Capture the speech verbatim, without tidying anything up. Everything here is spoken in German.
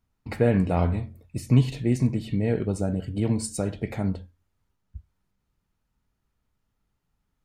In Quellenlage ist nicht wesentlich mehr über seine Regierungszeit bekannt.